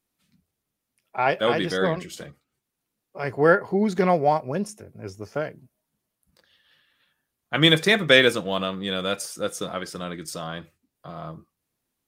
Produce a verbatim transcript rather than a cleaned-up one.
I that would I be very interesting. Like, where who's going to want Winston is the thing. I mean, if Tampa Bay doesn't want him, you know, that's that's obviously not a good sign. Um,